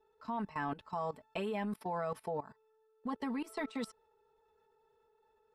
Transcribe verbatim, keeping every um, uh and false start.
compound called A M four oh four. What the researchers